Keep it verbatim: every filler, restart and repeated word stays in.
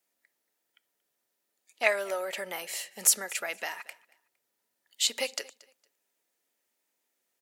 Era lowered her knife and smirked right back. She picked it.